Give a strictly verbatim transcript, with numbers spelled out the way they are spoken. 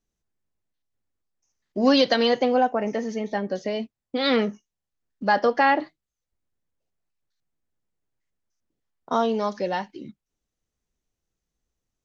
Uy, yo también tengo la cuarenta sesenta, entonces mm, va a tocar. Ay, no, qué lástima.